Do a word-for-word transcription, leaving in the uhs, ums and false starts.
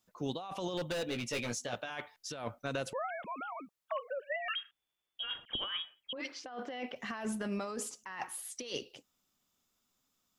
cooled off a little bit, maybe taking a step back. So uh, that's which Celtic has the most at stake?